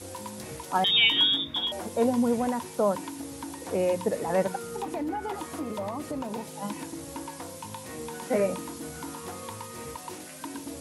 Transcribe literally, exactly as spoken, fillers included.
Él es muy buen actor, eh, pero la verdad como que no es del estilo que me gusta. Sí.